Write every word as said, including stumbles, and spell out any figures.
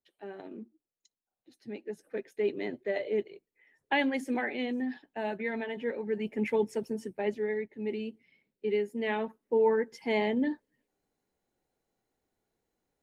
um, just to make this quick statement that it, I am Lisa Martin, uh, Bureau Manager over the Controlled Substance Advisory Committee. It is now four ten.